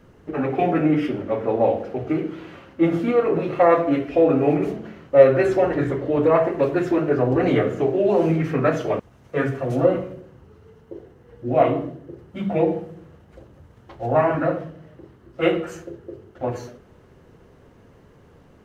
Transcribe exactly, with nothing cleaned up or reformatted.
the combination of the logs, okay? In here we have a polynomial. Uh, this one is a quadratic, but this one is a linear. So all I'll need for this one is to let y equal lambda x plus